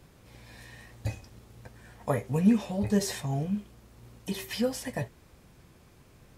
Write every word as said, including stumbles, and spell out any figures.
Wait, when you hold this phone, it feels like a